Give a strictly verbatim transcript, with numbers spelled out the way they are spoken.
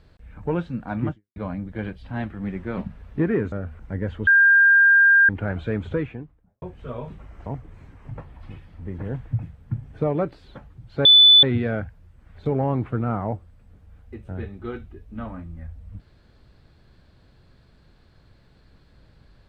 Well, listen, I must be going because it's time for me to go. It is. Uh, I guess we'll same time, same station. Hope so. Oh, be here. So let's say uh, so long for now. It's uh, been good knowing you.